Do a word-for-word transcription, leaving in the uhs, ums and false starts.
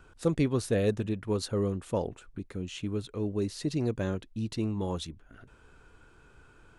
Some people said that it was her own fault because she was always sitting about eating marzipan.